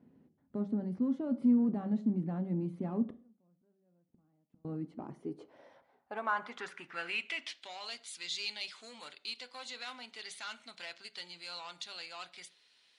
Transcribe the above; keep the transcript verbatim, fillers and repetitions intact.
Poštovani slušalci, u današnjem izdanju emisije Auto pozdravlja vas Maja Čolović-Vasić. Romantičarski kvalitet, polet, svežina i humor i takođe veoma interesantno preplitanje violončela i orkestra